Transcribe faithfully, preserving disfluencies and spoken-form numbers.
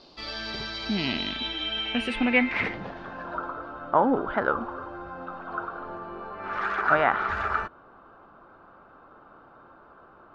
Hmm. What's this one again? Oh, hello. Oh yeah.